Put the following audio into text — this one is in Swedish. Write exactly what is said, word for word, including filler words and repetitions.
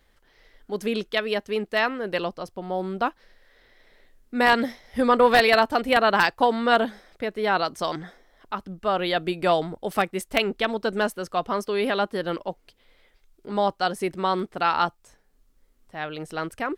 Mot vilka vet vi inte än, det lottas på måndag. Men hur man då väljer att hantera det här, kommer Peter Gerhardsson att börja bygga om och faktiskt tänka mot ett mästerskap? Han står ju hela tiden och matar sitt mantra att tävlingslandskamp